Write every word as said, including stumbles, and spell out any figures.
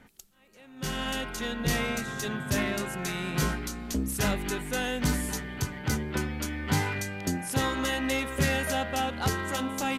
My imagination fails me. Self-defense. So many fears about upfront fight.